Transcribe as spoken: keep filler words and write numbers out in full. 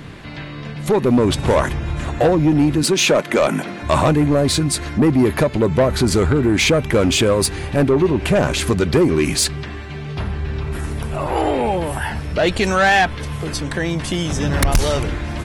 For the most part, all you need is a shotgun, a hunting license, maybe a couple of boxes of Herder's shotgun shells, and a little cash for the dailies. Oh, bacon wrapped. Put some cream cheese in there. I love it.